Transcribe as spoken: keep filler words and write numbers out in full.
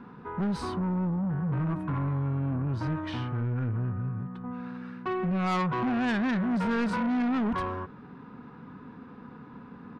the soul of music shed, now hangs as mute